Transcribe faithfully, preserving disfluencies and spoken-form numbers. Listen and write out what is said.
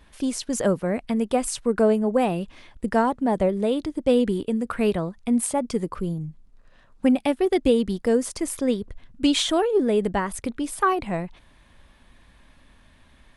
feast was over and the guests were going away, the godmother laid the baby in the cradle and said to the queen, "Whenever the baby goes to sleep, be sure you lay the basket beside her.